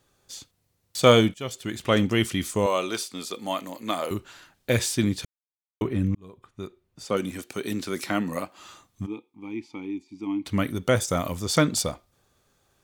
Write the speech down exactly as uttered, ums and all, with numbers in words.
So just to explain briefly for our listeners that might not know, S-Cinetone in look that Sony have put into the camera that they say is designed to make the best out of the sensor.